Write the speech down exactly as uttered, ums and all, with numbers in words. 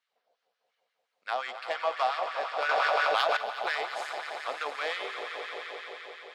Now he came about at the last place on the way